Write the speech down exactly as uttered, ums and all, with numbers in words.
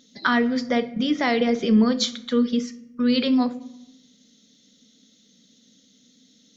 argues that these ideas emerged through his reading of